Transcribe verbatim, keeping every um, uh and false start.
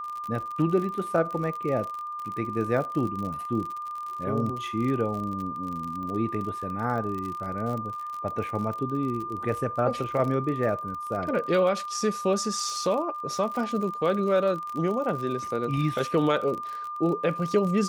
né? Tudo ali tu sabe como é que é. Tu tem que desenhar tudo, mano, tudo. É um Uhum. tiro, é um, um, um item do cenário e caramba, pra transformar tudo em. O que é separado, Acho- transformar em objeto, né? Tu sabe? Cara, eu acho que se fosse só, só a parte do código era mil maravilhas, tá ligado? Isso. Acho que o, ma- o- o- é porque o, vis,